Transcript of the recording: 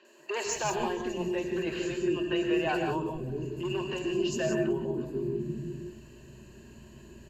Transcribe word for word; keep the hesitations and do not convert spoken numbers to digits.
desse tamanho que não tem prefeito, não tem vereador e não tem Ministério Público.